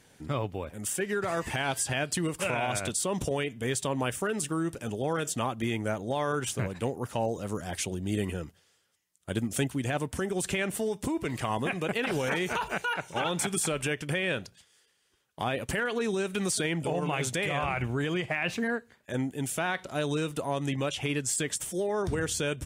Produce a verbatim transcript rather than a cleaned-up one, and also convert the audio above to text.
Oh, boy. And figured our paths had to have crossed at some point based on my friends group and Lawrence not being that large, though I don't recall ever actually meeting him. I didn't think we'd have a Pringles can full of poop in common, but anyway, on to the subject at hand. I apparently lived in the same dorm oh as Dan. Oh, my God. Really, Hashinger? And, in fact, I lived on the much-hated sixth floor where said